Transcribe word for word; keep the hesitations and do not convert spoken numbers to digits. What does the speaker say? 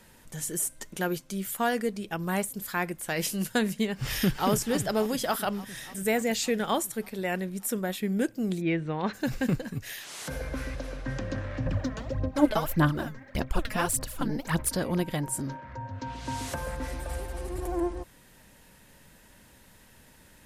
Das ist, glaube ich, die Folge, die am meisten Fragezeichen bei mir auslöst, aber wo ich auch am sehr, sehr schöne Ausdrücke lerne, wie zum Beispiel Mückenliaison. Notaufnahme, der Podcast von Ärzte ohne Grenzen.